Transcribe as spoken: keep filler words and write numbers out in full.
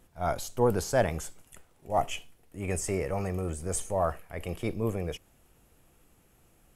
uh, store the settings, watch, you can see it only moves this far. I can keep moving this.